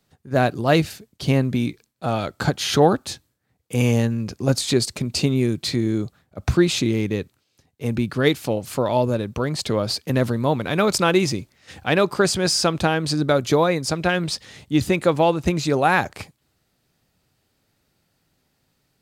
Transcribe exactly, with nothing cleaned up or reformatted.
that life can be uh, cut short, and let's just continue to appreciate it and be grateful for all that it brings to us in every moment. I know it's not easy. I know Christmas sometimes is about joy, and sometimes you think of all the things you lack.